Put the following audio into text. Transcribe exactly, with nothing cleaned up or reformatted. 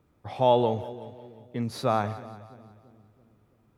hollow inside.